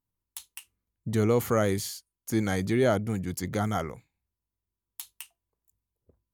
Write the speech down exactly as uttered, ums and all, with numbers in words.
Jollof rice ti Nàìjíríà dùn ju ti Ghana lọ.